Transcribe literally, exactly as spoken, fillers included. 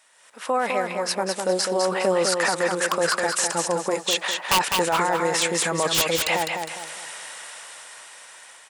Beforehand was one of those low hills covered with close-cut stubble which, after the harvest, resembled shaved head.